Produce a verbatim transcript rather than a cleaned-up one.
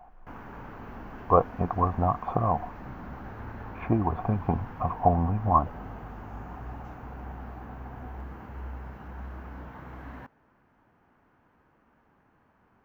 But it was not so. She was thinking of only one.